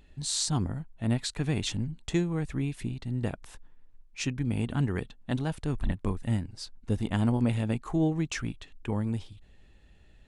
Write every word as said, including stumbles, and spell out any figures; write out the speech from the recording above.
In summer, an excavation, two or three feet in depth, should be made under it and left open at both ends, that the animal may have a cool retreat during the heat.